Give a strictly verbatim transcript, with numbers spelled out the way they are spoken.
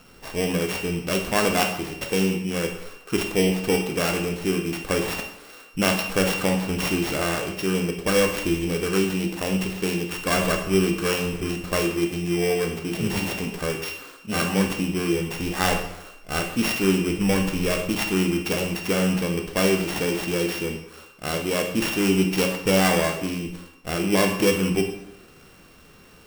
almost, and they kind of acted as a team. You know, Chris Paul's talked about it in a few of his post-match press conferences uh, during the playoffs here. You know, the reason he came to Phoenix, guys like Willie Green, who he played with in New Orleans, who's an assistant coach, uh, Monty Williams, he had uh, history with Monty, he had history with James Jones on the Players Association, uh, he had history with Jeff Bower, he uh, loved Devin Booker.